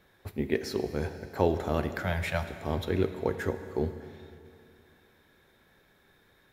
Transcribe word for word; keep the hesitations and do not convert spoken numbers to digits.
You get sort of a, a cold hardy crown shouted palm, so they look quite tropical.